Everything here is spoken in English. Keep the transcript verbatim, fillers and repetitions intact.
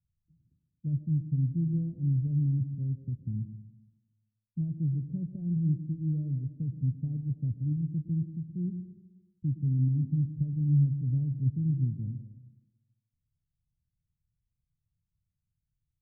Lessons from Google and ZenMonastery System. Mark is the co-founder and C E O of the Search Inside Yourself Leadership Institute, featuring a mindfulness program we have developed within Google.